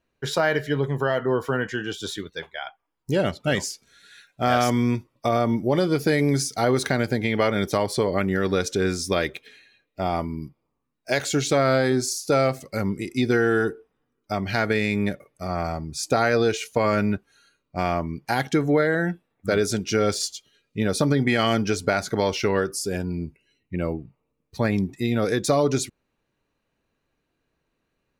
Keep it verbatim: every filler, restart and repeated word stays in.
site if you're looking for outdoor furniture just to see what they've got. Yeah, so, nice. Yes. Um, um, one of the things I was kind of thinking about, and it's also on your list, is like um, exercise stuff. Um, either um, having um, stylish, fun, um, active wear that isn't just, you know, something beyond just basketball shorts and, you know, plain, you know, it's all just